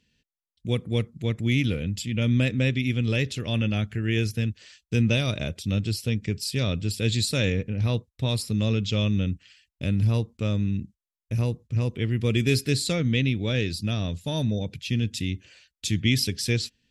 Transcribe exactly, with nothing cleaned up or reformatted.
what what what we learned, you know, may, maybe even later on in our careers than than they are at. And I just think it's, yeah, just as you say, help pass the knowledge on and and help um help help everybody. There's there's so many ways now, far more opportunity to be successful.